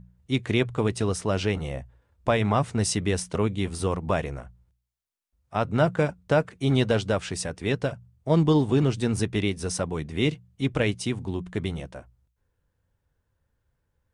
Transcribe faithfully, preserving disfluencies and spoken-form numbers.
и крепкого телосложения, поймав на себе строгий взор барина. Однако, так и не дождавшись ответа, он был вынужден запереть за собой дверь и пройти вглубь кабинета.